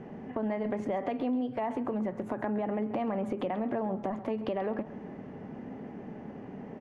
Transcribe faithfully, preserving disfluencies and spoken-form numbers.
Cuando te presentaste aquí en mi casa y comenzaste fue a cambiarme el tema, ni siquiera me preguntaste qué era lo que